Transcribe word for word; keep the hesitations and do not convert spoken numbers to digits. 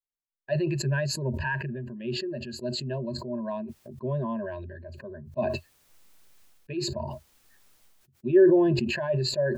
I think it's a nice little packet of information that just lets you know what's going around, going on around the Bearcats program. But baseball, we are going to try to start